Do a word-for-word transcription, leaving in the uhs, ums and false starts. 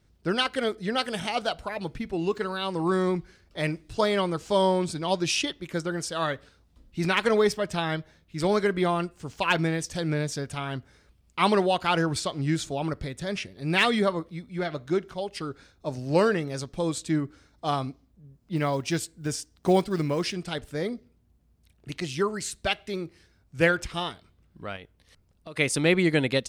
They're not gonna. You're not gonna have that problem of people looking around the room and playing on their phones and all this shit because they're gonna say, all right, he's not gonna waste my time. He's only gonna be on for five minutes, ten minutes at a time. I'm gonna walk out of here with something useful. I'm gonna pay attention. And now you have a you, you have a good culture of learning as opposed to um, you know just this going through the motion type thing because you're respecting their time. Right. Okay, so maybe you're going to get